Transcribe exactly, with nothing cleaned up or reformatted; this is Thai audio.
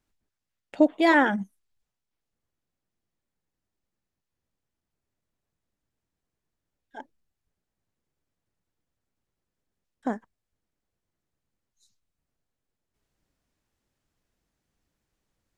ทุกอย่างค่ะค่ะ